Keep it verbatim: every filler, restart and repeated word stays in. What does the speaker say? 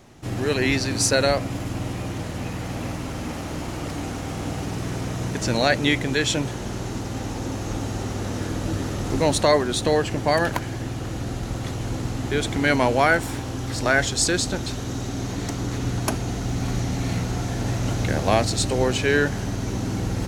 Really easy to set up. It's in light new condition. We're going to start with the storage compartment. Here's Camille, my wife slash assistant. Got lots of storage here.